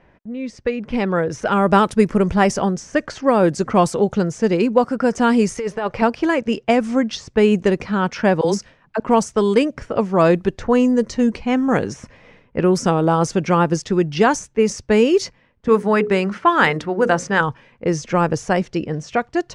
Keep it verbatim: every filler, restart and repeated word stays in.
New speed cameras are about to be put in place on six roads across Auckland City. Waka Kotahi says they'll calculate the average speed that a car travels across the length of road between the two cameras. It also allows for drivers to adjust their speed to avoid being fined. Well, with us now is driver safety instructor